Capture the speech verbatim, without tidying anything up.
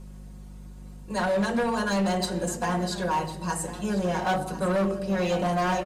Now remember when I mentioned the Spanish-derived Passacaglia of the Baroque period, and I